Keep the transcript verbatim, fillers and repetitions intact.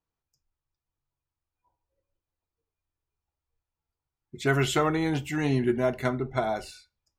The Jeffersonians' dream did not come to pass.